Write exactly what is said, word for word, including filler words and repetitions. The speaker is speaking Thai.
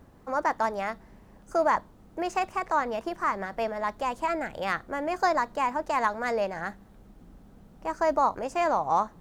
ว่าแบบตอนเนี้ยคือแบบไม่ใช่แค่ตอนเนี้ยที่ผ่านมาเปมันรักแกแค่ไหนอ่ะมันไม่เคยรักแกเท่าแกรักมันเลยนะแกเคยบอกไม่ใช่หรอ